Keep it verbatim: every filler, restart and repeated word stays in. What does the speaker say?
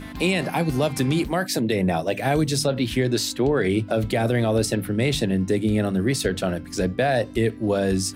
And I would love to meet Mark someday now. Like, I would just love to hear the story of gathering all this information and digging in on the research on it, because I bet it was